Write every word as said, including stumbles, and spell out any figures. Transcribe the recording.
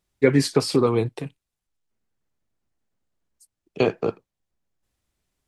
capisco assolutamente. Eh, eh.